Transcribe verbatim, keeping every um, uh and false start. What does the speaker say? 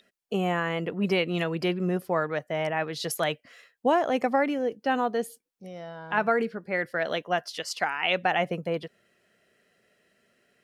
And we did, you know, we did move forward with it. I was just like, what? Like, I've already like, done all this. Yeah. I've already prepared for it. Like, let's just try. But I think they just